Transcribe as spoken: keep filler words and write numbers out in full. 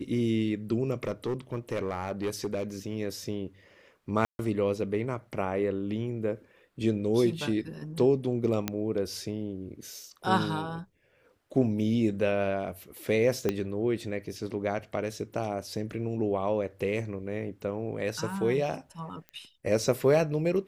e duna pra todo quanto é lado, e a cidadezinha assim, maravilhosa, bem na praia, linda, de Que noite, bacana. todo um glamour assim, s- com Aham. comida, f- festa de noite, né? Que esses lugares parece estar sempre num luau eterno, né? Então, essa foi Ai, que a top. essa foi a número